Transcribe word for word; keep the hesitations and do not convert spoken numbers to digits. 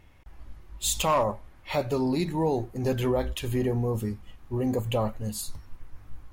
Starr had the lead role in the direct-to-video movie "Ring of Darkness".